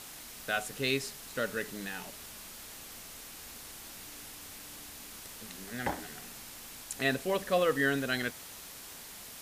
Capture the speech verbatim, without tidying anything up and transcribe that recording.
If that's the case, start drinking now. And the fourth color of urine that I'm going to